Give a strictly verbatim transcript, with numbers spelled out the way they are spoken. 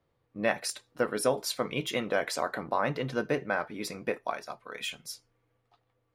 Next, the results from each index are combined into the bitmap using bitwise operations.